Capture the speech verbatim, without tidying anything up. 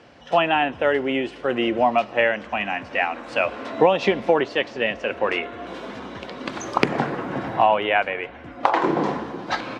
twenty-nine and thirty we used for the warm-up pair, and twenty-nine's down. So we're only shooting forty-six today instead of forty-eight. Oh yeah, baby.